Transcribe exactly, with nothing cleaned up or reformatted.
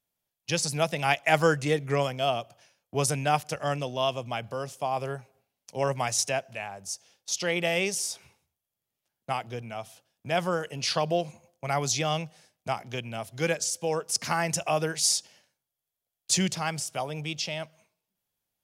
Just as nothing I ever did growing up was enough to earn the love of my birth father or of my stepdads. Straight A's, not good enough. Never in trouble when I was young, not good enough. Good at sports, kind to others. Two-time spelling bee champ,